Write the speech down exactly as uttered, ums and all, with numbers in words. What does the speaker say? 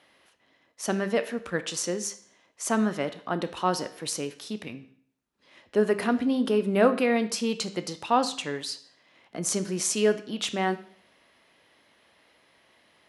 some of it for purchases, some of it on deposit for safekeeping. Though the company gave no guarantee to the depositors and simply sealed each man